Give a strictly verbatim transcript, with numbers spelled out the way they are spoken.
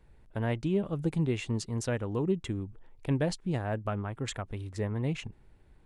An idea of the conditions inside a loaded tube can best be had by microscopic examination.